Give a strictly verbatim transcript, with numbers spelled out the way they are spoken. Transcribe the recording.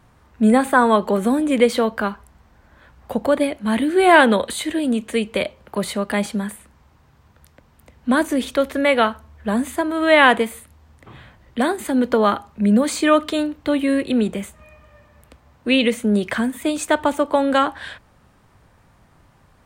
皆さんはご存知でしょうか？ここでマルウェアの種類についてご紹介します。まず一つ目がランサムウェアです。ランサムとは身代金という意味です。ウイルスに感染したパソコンが